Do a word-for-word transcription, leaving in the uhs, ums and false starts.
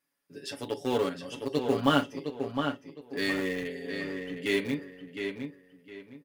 σε αυτό το χώρο εννοώ, σε αυτό το κομμάτι, αυτό το κομμάτι ε, του gaming, του gaming, του gaming.